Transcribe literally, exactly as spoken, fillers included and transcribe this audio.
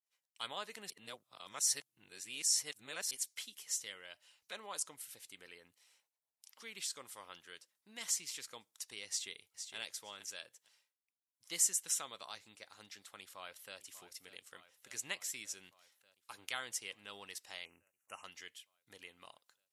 I'm either going to no, I must hit there's the hit it's peak hysteria. Ben White's gone for fifty million. Grealish has gone for one hundred. Messi's just gone to P S G and X, Y, and Z. This is the summer that I can get one twenty-five, thirty, forty million for him. Because next season, I can guarantee it, no one is paying the one hundred million mark.